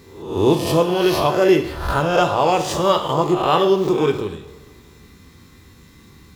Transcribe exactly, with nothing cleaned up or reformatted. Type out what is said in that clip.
ঝলমলে সকালে ঠান্ডা হাওয়ার ছোঁয়া আমাকে প্রাণবন্ত করে তোলে।